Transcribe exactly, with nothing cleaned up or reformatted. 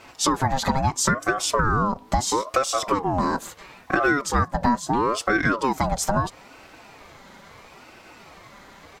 So we're just gonna get something small. This is, this is good enough. I know it's not the best news, but I do think it's the most